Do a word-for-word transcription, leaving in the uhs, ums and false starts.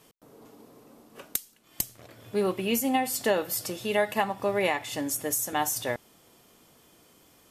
We will be using our stoves to heat our chemical reactions this semester.